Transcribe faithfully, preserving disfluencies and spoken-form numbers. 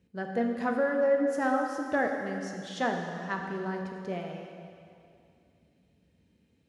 Let them cover themselves in darkness and shun the happy light of day.